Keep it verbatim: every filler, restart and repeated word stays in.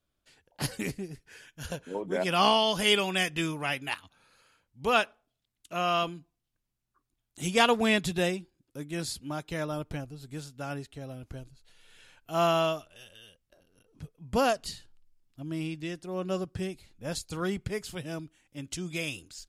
No we can all hate on that dude right now. But um, he got a win today against my Carolina Panthers, against Donnie's Carolina Panthers. Uh, but, I mean, he did throw another pick. That's three picks for him in two games.